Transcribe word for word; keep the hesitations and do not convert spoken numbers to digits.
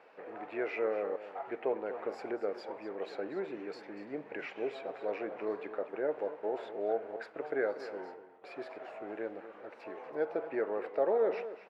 Где же бетонная консолидация в Евросоюзе, если им пришлось отложить до декабря вопрос об экспроприации российских суверенных активов? Это первое. Второе,